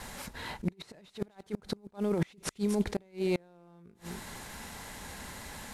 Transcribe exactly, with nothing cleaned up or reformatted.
Když se ještě vrátím k tomu panu Rošickému, který